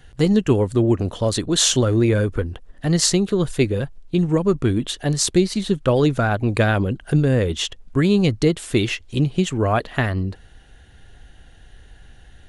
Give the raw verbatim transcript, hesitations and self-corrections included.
Then the door of the wooden closet was slowly opened, and a singular figure in rubber boots and a species of Dolly Varden garment emerged, bringing a dead fish in his right hand.